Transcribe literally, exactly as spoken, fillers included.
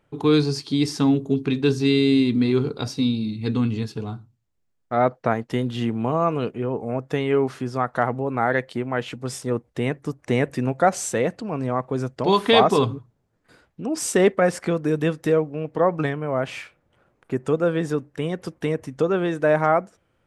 coisas que são compridas e meio assim, redondinhas, sei lá. Ah, tá, entendi. Mano, eu ontem eu fiz uma carbonara aqui, mas tipo assim, eu tento, tento e nunca acerto, mano. E é uma coisa tão Por quê, pô? fácil. Não sei, parece que eu, de- eu devo ter algum problema, eu acho. Porque toda vez eu tento, tento e toda vez dá errado.